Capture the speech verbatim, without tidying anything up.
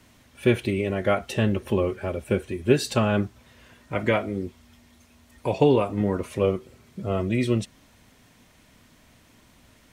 fifty, and I got ten to float out of fifty. This time I've gotten a whole lot more to float. Um, these ones